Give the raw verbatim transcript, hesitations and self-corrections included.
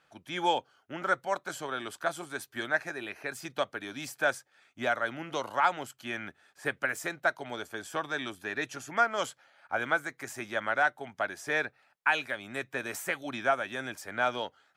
Ejecutivo un reporte sobre los casos de espionaje del ejército a periodistas y a Raimundo Ramos, quien se presenta como defensor de los derechos humanos, además de que se llamará a comparecer al Gabinete de Seguridad allá en el Senado